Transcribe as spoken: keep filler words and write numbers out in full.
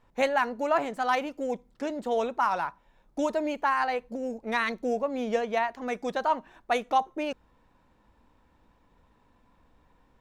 เห็นหลังกูแล้วเห็นสไลด์ที่กูขึ้นโชว์หรือเปล่าล่ะกูจะมีตาอะไรกูงานกูก็มีเยอะแยะทำไมกูจะต้องไปก๊อปปี้